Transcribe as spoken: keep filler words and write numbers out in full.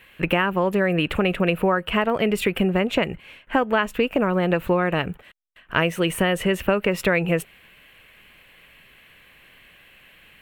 The gavel during the twenty twenty-four Cattle Industry Convention held last week in Orlando, Florida. Isley says his focus during his